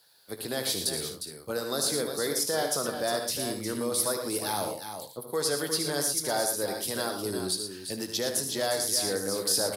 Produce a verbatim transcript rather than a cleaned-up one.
a connection to. But unless you have great stats on a bad team, you're most likely out. Of course, every team has its guys that it cannot lose, and the Jets and Jags this year are no exception.